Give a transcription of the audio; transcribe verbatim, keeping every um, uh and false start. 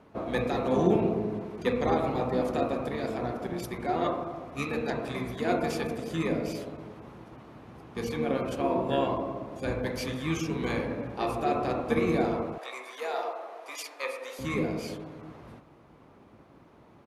μετανοούν και πράγματι αυτά τα τρία χαρακτηριστικά είναι τα κλειδιά της ευτυχίας. Και σήμερα, inshallah, θα επεξηγήσουμε αυτά τα τρία κλειδιά της ευτυχίας.